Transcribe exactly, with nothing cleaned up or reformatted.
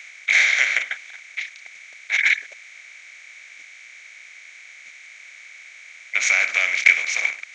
بس ساعات بعمل كده بصراحة.